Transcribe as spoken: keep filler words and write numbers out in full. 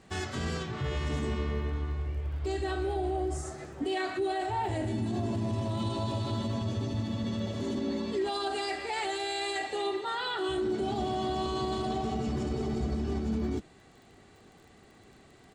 Quedamos de acuerdo, lo dejé tomando.